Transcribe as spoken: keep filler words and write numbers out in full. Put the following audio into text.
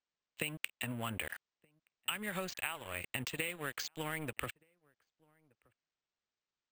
think, and wonder. I'm your host, Alloy, and today we're exploring the prof-